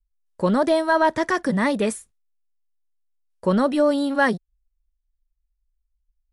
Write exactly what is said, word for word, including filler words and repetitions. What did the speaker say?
この電話は高くないです。この病院は